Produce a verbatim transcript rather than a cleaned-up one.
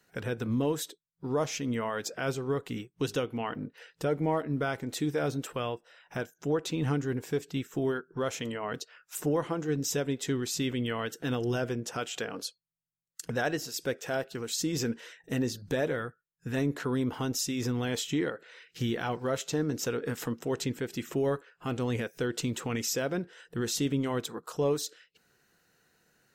that had the most rushing yards as a rookie was Doug Martin. Doug Martin back in two thousand twelve had one thousand four hundred fifty-four rushing yards, four hundred seventy-two receiving yards, and eleven touchdowns. That is a spectacular season and is better than Kareem Hunt's season last year. He outrushed him instead of from fourteen fifty-four. Hunt only had thirteen twenty-seven. The receiving yards were close.